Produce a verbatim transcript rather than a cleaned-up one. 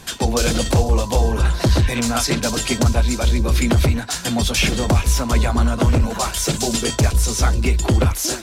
Povero che vola, vola. E in una sera perché quando arriva, arriva fino a fine. E mo so sceso pazza, ma chiamano ad ogni pazza. Bombe e piazza, sangue e curazza.